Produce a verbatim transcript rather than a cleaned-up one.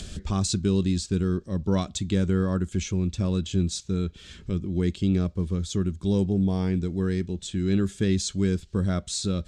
possibilities that are, are brought together, artificial intelligence, the, uh, the waking up of a sort of global mind that we're able to interface with, perhaps uh,